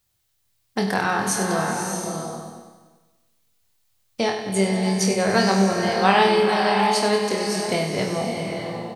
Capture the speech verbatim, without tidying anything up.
なんか、あ、その、いや、全然違う。なんかもうね、笑いながら喋ってる時点でもう、